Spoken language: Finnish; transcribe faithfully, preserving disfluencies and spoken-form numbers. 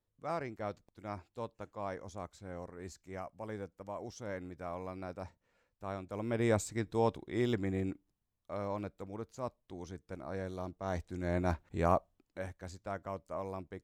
Väärinkäytettynä totta kai osakseen on riski ja valitettava usein, mitä ollaan näitä, tai on täällä mediassakin tuotu ilmi, niin onnettomuudet sattuu sitten ajellaan päihtyneenä ja ehkä sitä kautta ollaan